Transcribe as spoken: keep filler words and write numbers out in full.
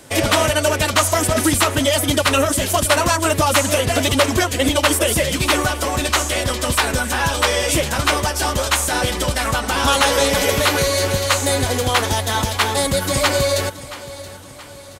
Keep it going and I know I got a bust first. Free something, you're asking and dumping the hearse. Fuck, but I ride with the cars every day. The nigga know you built and he know where you stay. You can get around throwing in the truck and don't throw side of the highway. I don't know about y'all, but this side, you don't got around my way. My life ain't nothing to play with. Ain't nothing you wanna act out. And if you